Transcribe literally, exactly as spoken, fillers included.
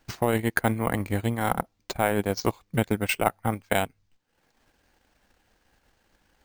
Folge kann nur ein geringer Teil der Suchtmittel beschlagnahmt werden.